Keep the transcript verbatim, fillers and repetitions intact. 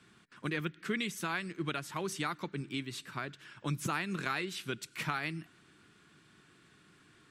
Und er wird König sein über das Haus Jakob in Ewigkeit und sein Reich wird kein